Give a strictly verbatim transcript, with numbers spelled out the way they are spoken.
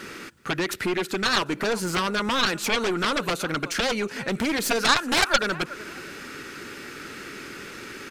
predicts Peter's denial because it's on their mind. Surely none of us are going to betray you. And Peter says, I'm never going to betray you.